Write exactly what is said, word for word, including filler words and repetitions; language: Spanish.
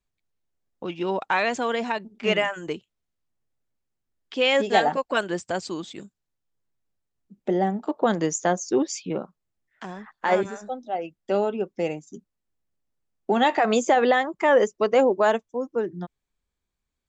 O yo, haga esa oreja Mm, grande. ¿Qué es dígala. blanco cuando está sucio? Blanco cuando está sucio. A veces es Ajá. contradictorio, pero sí. Una camisa blanca después de jugar fútbol, no.